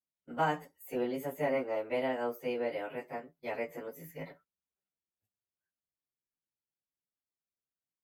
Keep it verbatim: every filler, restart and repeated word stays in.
Bat, zibilizazioaren gainbehera gauzei bere horretan jarraitzen utziz gero.